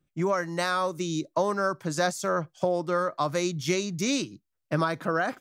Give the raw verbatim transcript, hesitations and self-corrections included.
you are now the owner, possessor, holder of a J D. Am I correct?